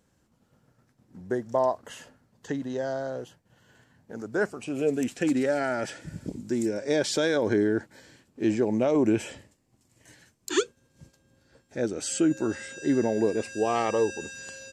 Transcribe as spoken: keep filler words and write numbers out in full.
big box T D Is. And the differences in these T D Is, the uh, S L here, is you'll notice has a super, even on, look, that's wide open.